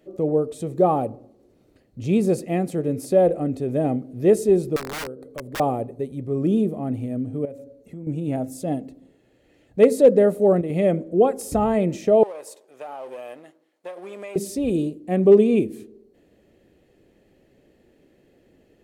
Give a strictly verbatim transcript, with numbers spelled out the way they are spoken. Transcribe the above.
the works of God. Jesus answered and said unto them, This is the work of God, that ye believe on him who hath, whom he hath sent. They said therefore unto him, What sign showest thou then, that we may see and believe?